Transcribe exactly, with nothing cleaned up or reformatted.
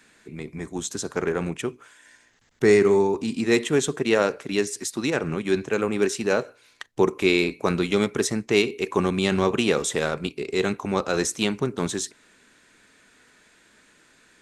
me, me gusta esa carrera mucho, pero, y, y de hecho eso quería, quería es- estudiar, ¿no? Yo entré a la universidad porque cuando yo me presenté, economía no habría, o sea, mi- eran como a destiempo, entonces